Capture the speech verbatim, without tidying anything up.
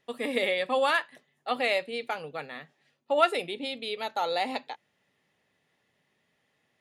โอเค เพราะว่า โอเค พี่ฟังหนูก่อนนะ เพราะว่าสิ่งที่พี่บรีฟมาตอนแรกอะ